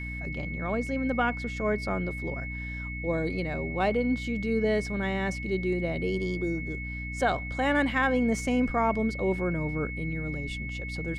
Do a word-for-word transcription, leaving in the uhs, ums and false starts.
Again, you're always leaving the boxer shorts on the floor. Or, you know, why didn't you do this when I asked you to do that? So plan on having the same problems over and over in your relationship. So there's